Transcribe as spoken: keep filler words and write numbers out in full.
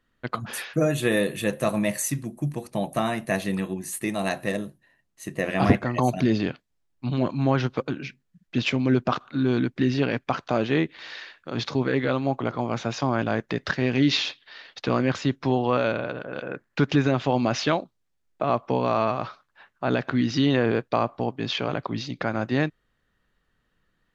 En D'accord. tout cas, je, je te remercie beaucoup pour ton temps et ta générosité dans l'appel. C'était vraiment Avec un grand intéressant. plaisir. Moi, moi je, peux- je- bien sûr, moi, le, par- le, le plaisir est partagé. Euh, Je trouve également que la conversation, elle a été très riche. Je te remercie pour euh, toutes les informations par rapport à, à la cuisine, euh, par rapport bien sûr à la cuisine canadienne.